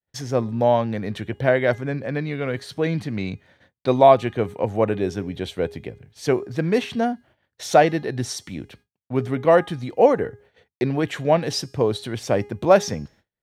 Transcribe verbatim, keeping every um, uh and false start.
this is a long and intricate paragraph, and then and then you're going to explain to me the logic of, of what it is that we just read together. So the Mishnah cited a dispute with regard to the order in which one is supposed to recite the blessing.